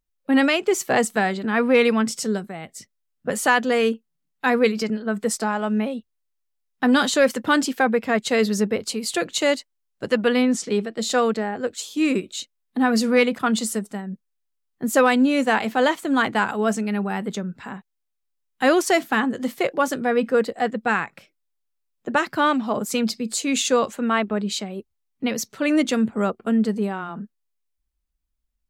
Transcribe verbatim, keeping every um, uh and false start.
When I made this first version, I really wanted to love it. But sadly, I really didn't love the style on me. I'm not sure if the Ponte fabric I chose was a bit too structured, but the balloon sleeve at the shoulder looked huge, and I was really conscious of them. And so I knew that if I left them like that, I wasn't going to wear the jumper. I also found that the fit wasn't very good at the back. The back armhole seemed to be too short for my body shape, and it was pulling the jumper up under the arm.